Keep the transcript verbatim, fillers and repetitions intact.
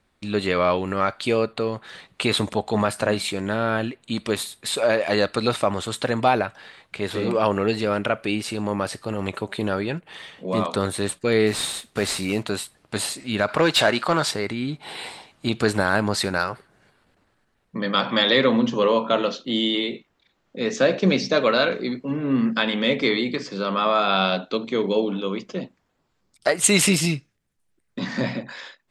lo lleva uno a Kioto, que es un poco más tradicional, y pues so- a- allá pues los famosos tren bala, que eso a Sí, uno los llevan rapidísimo, más económico que un avión. wow. Entonces, pues, pues sí, entonces, pues ir a aprovechar y conocer y, y pues nada, emocionado. Me, ma- me alegro mucho por vos, Carlos. Y eh, ¿sabés qué me hiciste acordar? Un anime que vi que se llamaba Tokyo Ghoul, ¿lo viste? Ay, sí, sí, sí.